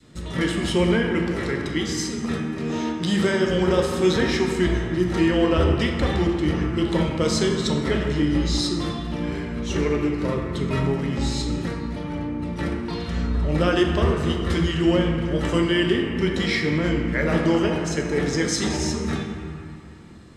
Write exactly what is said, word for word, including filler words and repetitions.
Mais sous soleil, le protectrice, l'hiver on la faisait chauffer, l'été on la décapotait, le temps passait sans qu'elle vieillisse sur la deux pattes de Maurice. On n'allait pas vite ni loin, on prenait les petits chemins, elle adorait cet exercice.